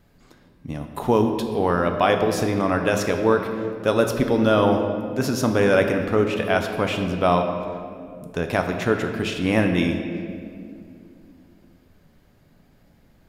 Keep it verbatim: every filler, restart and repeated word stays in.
you know, quote or a Bible sitting on our desk at work that lets people know this is somebody that I can approach to ask questions about the Catholic Church or Christianity.